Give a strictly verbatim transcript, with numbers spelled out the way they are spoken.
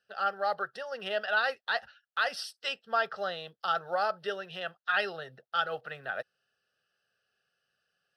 on Robert Dillingham, and I, I, I staked my claim on Rob Dillingham Island on opening night.